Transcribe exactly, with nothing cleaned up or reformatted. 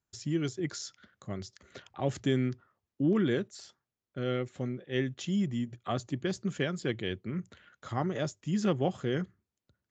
Series X kannst. Auf den O L E Ds äh, von L G, die als die besten Fernseher gelten, kam erst dieser Woche